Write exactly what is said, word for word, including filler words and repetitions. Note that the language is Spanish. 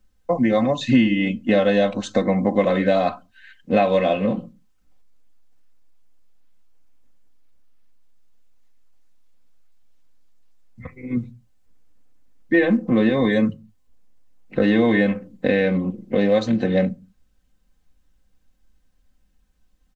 digamos, y, y ahora ya pues toca un poco la vida laboral, ¿no? Mm, Bien, lo llevo bien, lo llevo bien, eh, lo llevo bastante bien.